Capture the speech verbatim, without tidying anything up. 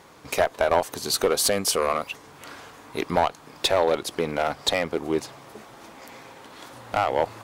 cap that off because it's got a sensor on it. It might tell that it's been uh, tampered with. Ah well,